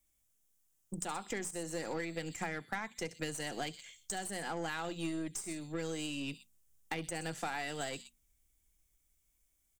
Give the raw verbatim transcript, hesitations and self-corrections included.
doctor's visit or even chiropractic visit, like, doesn't allow you to really identify, like,